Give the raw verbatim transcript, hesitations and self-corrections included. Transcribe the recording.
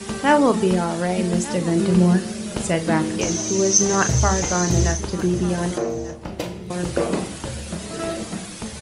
"That will be all right, Mister Ventimore," said Ratkin, who was not far gone enough to be beyond or go.